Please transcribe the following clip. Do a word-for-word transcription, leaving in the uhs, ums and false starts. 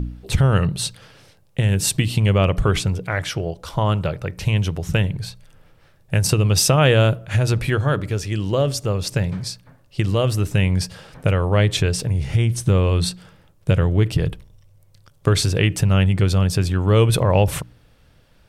terms and speaking about a person's actual conduct, like tangible things. And so the Messiah has a pure heart because he loves those things. He loves the things that are righteous, and he hates those that are wicked. Verses eight to nine, he goes on, he says, your robes are all